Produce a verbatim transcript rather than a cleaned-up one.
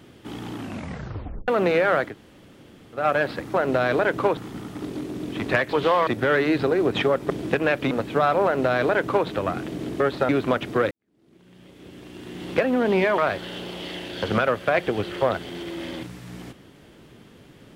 In the air, I could, without essay, and I let her coast. She taxed was all very easily with short, didn't have to use the throttle, and I let her coast a lot. First, I used much brake. Getting her in the air right. As a matter of fact, it was fun.